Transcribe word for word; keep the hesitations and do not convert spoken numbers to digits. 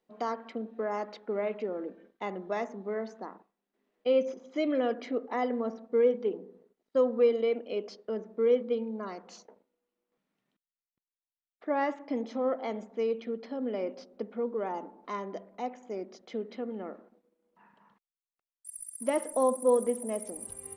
duck to breath gradually, and vice versa. It's similar to animals breathing, so we name it as breathing night. Press Control and C to terminate the program and exit to terminal. That's all for this lesson.